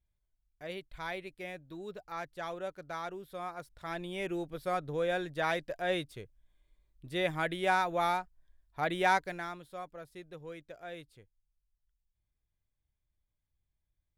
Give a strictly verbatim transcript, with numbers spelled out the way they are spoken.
एहि ठाढ़िकेँ दूध आ चाउरक दारूसँ स्थानीय रूपसँ धोअल जाइत अछि, जे हँडिया वा हरियाक नामसँ प्रसिद्ध होइत अछि।